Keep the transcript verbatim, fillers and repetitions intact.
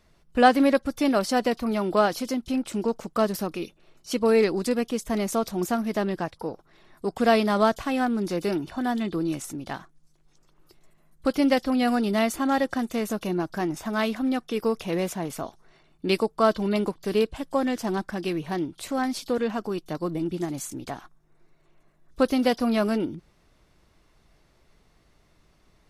블라디미르 푸틴 러시아 대통령과 시진핑 중국 국가주석이 십오일 우즈베키스탄에서 정상회담을 갖고 우크라이나와 타이완 문제 등 현안을 논의했습니다. 푸틴 대통령은 이날 사마르칸트에서 개막한 상하이 협력기구 개회사에서 미국과 동맹국들이 패권을 장악하기 위한 추한 시도를 하고 있다고 맹비난했습니다. 푸틴 대통령은